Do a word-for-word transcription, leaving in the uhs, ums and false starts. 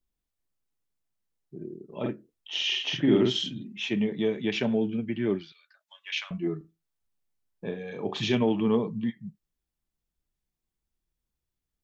Ee, çıkıyoruz. İşte yaşam olduğunu biliyoruz zaten. Yaşam diyorum. Ee, oksijen olduğunu